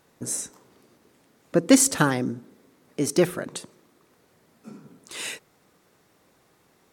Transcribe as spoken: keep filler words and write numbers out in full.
But this time is different.